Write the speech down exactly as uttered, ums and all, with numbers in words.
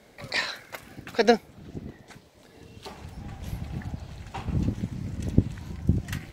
快蹬！